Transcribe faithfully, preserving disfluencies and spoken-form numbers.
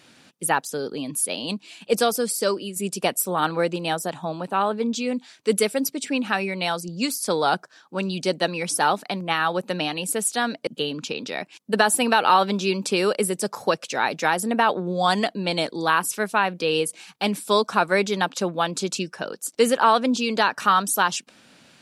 is absolutely insane. It's also so easy to get salon-worthy nails at home with Olive and June. The difference between how your nails used to look when you did them yourself and now with the Mani system, a game changer. The best thing about Olive and June too is it's a quick dry. Dries in about one minute, lasts for five days, and full coverage in up to one to two coats. Visit olive and june dot com slash